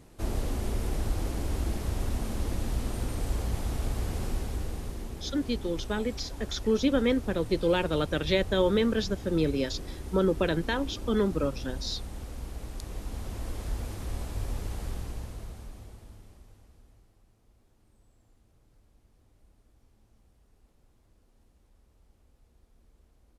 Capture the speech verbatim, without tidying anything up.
Són títols vàlids exclusivament per al titular de la targeta o membres de famílies, monoparentals o nombroses.